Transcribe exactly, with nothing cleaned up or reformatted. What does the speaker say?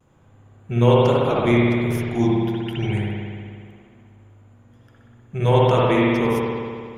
Not a bit of good to me. Not a bit of